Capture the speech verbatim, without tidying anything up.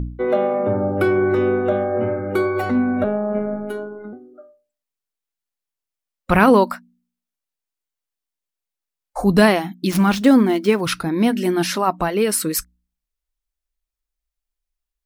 Пролог. Худая, изможденная девушка медленно шла по лесу,